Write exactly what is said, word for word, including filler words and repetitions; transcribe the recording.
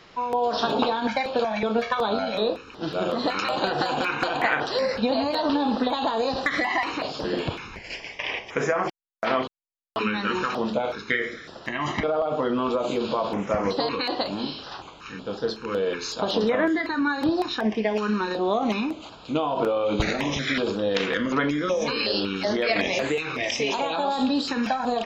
Oh, sabía antes, pero yo no estaba ahí, ¿eh? Yo no era una empleada de esa. Pues se llama... No, me tenemos que apuntar, es que tenemos que grabar porque no nos da tiempo a apuntarlo todo. Entonces, pues... Pues subieron desde Madrid a San Tiragüen en madrugón, ¿eh? No, pero llegamos aquí desde... Hemos venido sí, el, el viernes. El viernes, sí. Ahora acaban de ir sentados de